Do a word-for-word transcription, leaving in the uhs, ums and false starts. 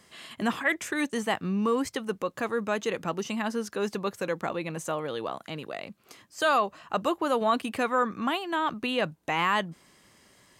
And the hard truth is that most of the book cover budget at publishing houses goes to books that are probably going to sell really well anyway. So a book with a wonky cover might not be a bad